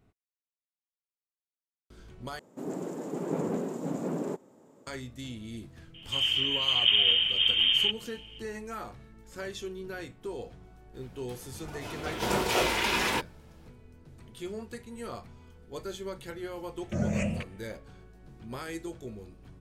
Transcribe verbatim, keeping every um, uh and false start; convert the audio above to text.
マイ アイディー、パスワードだったり、その設定が最初にないと、うん、と進んでいけないと思うんですね。基本的には私はキャリアはドコモだったんで、マイドコモ